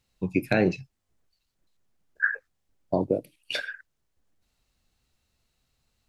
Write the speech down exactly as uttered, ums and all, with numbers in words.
我可以看一下。好的。